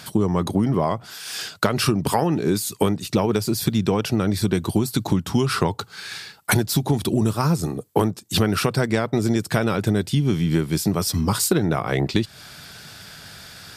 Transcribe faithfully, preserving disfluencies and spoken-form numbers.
früher mal grün war, ganz schön braun ist. Und ich glaube, das ist für die Deutschen eigentlich so der größte Kulturschock. Eine Zukunft ohne Rasen. Und ich meine, Schottergärten sind jetzt keine Alternative, wie wir wissen. Was machst du denn da eigentlich?